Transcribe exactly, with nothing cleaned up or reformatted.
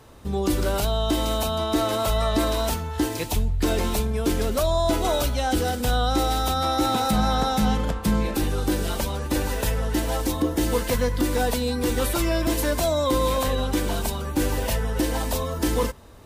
mostrar que tu cariño yo lo voy a ganar. Guerrero del amor, guerrero del amor, porque de tu cariño yo soy el vencedor.